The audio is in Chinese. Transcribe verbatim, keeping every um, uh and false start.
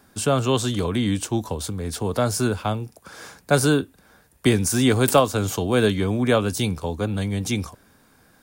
虽然说是有利于出口是没错，但是韩但是贬值也会造成所谓的原物料的进口跟能源进口。